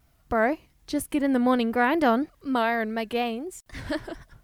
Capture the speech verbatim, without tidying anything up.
Bro, just getting the morning grind on. Myron my gains.